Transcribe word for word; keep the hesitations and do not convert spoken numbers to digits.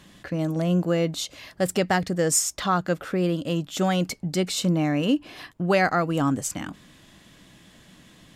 Korean language. Let's get back to this talk of creating a joint dictionary. Where are we on this now?